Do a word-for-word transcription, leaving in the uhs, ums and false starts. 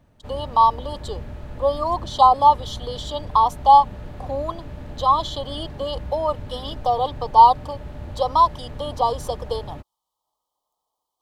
दे मामले च प्रयोगशाला विश्लेषण आस्तै खून जां शरीर दे होर केईं तरल पदार्थ जमा कीते जाई सकदे न।